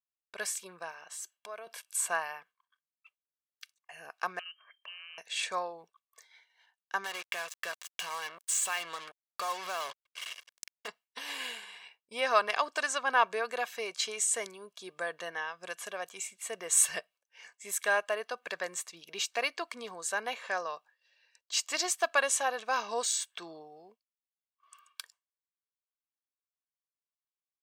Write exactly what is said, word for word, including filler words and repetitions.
Prosím vás, porodce, Americké show, America's Got Talent, Simon Cowell. Jeho neautorizovaná biografie Chase Newkey Burdena v roce dva tisíce deset získala tady to prvenství, když tady tu knihu zanechalo čtyři sta padesát dva hostů